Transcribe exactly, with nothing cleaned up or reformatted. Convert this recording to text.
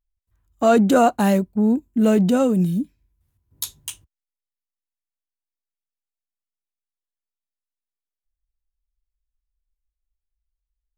Ọjọ́ Àìkú lọjọ́ òní.